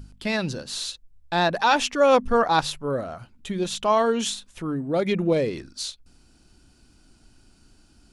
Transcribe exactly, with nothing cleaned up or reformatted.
Kansas. Ad astra per aspera, to the stars through rugged ways.